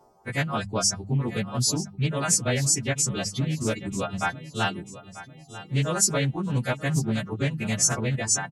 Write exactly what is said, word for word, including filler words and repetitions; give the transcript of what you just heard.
Rekan oleh kuasa hukum Ruben Onsu, Minola Sebayang sejak sebelas Juni dua ribu dua puluh empat lalu. Minola Sebayang pun mengungkapkan hubungan Ruben dengan Sarwen dahsyat.